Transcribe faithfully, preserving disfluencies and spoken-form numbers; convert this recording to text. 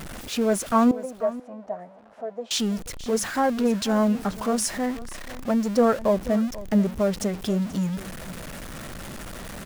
She was only just in time, for the sheet was hardly drawn across her when the door opened and the porter came in.